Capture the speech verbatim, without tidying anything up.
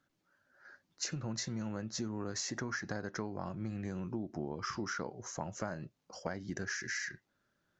青铜器铭文记录了西周时代的周王命令陆伯戍守防范怀疑的史实。